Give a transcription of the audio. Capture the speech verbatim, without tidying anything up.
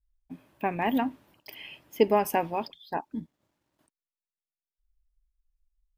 Pas mal, hein? C'est bon à savoir tout ça.